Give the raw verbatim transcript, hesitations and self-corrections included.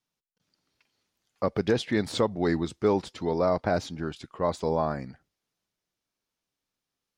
A pedestrian subway was built to allow passengers to cross the line.